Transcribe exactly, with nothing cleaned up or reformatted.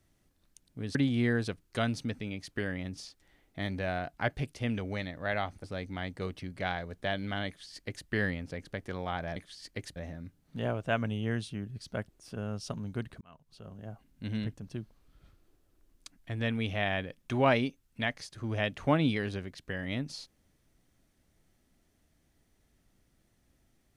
with thirty years of gunsmithing experience, and uh, I picked him to win it right off as like my go-to guy. With that amount of ex- experience, I expected a lot out of him. Yeah, with that many years, you'd expect uh, something good to come out. So yeah, mm-hmm. picked him too. And then we had Dwight next, who had twenty years of experience.